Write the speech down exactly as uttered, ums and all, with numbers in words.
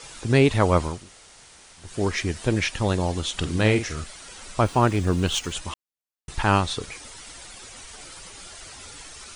The maid, however, before she had finished telling all this to the Major, by finding her mistress behind the passage.